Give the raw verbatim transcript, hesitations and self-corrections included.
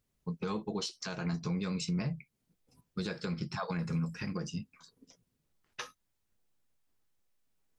뭐 배워보고 싶다라는 동경심에 무작정 기타 학원에 등록한 거지.